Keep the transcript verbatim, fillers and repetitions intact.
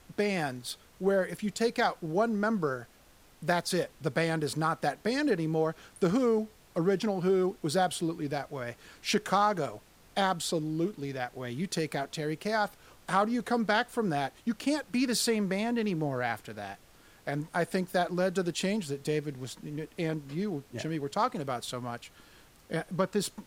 bands where if you take out one member, that's it. The band is not that band anymore. The Who, original Who, was absolutely that way. Chicago, absolutely that way. You take out Terry Kath, how do you come back from that? You can't be the same band anymore after that. And I think that led to the change that David was, and you, yeah. Jimmy, were talking about so much. But this